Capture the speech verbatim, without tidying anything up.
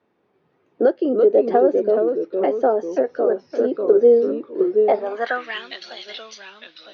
Looking through the telescope, I saw a circle of deep blue and a little round planet.